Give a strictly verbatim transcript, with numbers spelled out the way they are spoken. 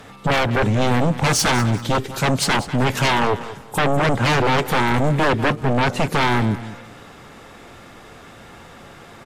และบทเรียนภาษาอังกฤษคำศัพท์ในข่าวก่อนวันท้ายรายการด้วยบทบรรณาธิการ